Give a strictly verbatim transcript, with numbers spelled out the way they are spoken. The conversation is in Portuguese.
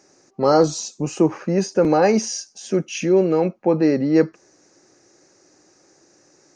Mas o surfista mais sutil não poderia